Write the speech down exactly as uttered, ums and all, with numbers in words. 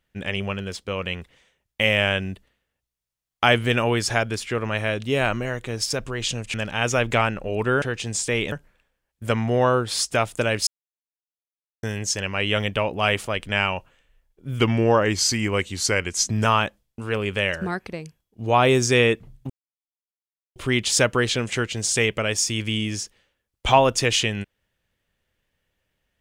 than anyone in this building. And I've been always had this drilled in my head. Yeah, America is separation of church. And then as I've gotten older, church and state, the more stuff that I've seen and in my young adult life, like now, the more I see, like you said, it's not really there. It's marketing. Why is it preach separation of church and state, but I see these politicians